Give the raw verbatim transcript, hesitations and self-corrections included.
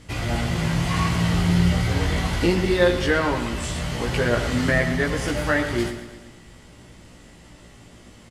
India Jones with a magnificent Frankie.